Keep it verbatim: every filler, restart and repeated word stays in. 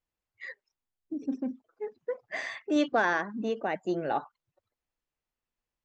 ดีกว่าดีกว่าจริงเหรอ